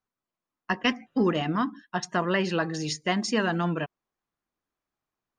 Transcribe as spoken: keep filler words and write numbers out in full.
Aquest teorema estableix l'existència de nombres reals.